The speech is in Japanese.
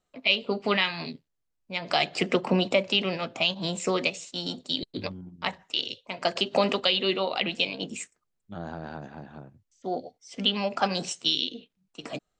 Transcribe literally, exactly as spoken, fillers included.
ライフプラン、なんかちょっと組み立てるの大変そうだし、っていうのあうん。って、なんか結婚とかいろいろあるじゃないですか。はいはいはいはいはい。そう、それも加味してって感じ。